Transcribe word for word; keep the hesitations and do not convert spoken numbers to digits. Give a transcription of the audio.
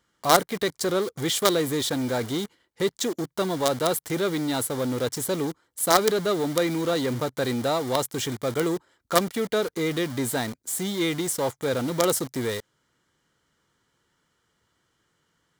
Architectural ವಿಶ್ವಲೈಸೇಶನ್ಗಾಗಿ ಹೆಚ್ಚು ಉತ್ತಮವಾದ ಸ್ಥಿರವಿನ್ಯಾಸವನ್ನು ರಚಿಸಲು ಸಾವಿರದ ಒಂಬೈನೂರ ಎಂಬತ್ತರಿಂದ ವಾಸ್ತುಶಿಲ್ಪಗಳು computer aided design CAD software ಅನ್ನು ಬಳಸುತ್ತಿವೆ.